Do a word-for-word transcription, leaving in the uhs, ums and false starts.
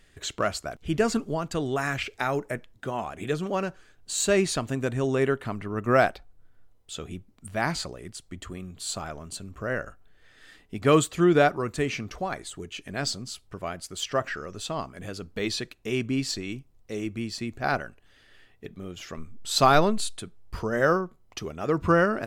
express that. He doesn't want to lash out at God. He doesn't want to say something that he'll later come to regret. So he vacillates between silence and prayer. He goes through that rotation twice, which in essence provides the structure of the psalm. It has a basic A B C, A B C pattern. It moves from silence to prayer to another prayer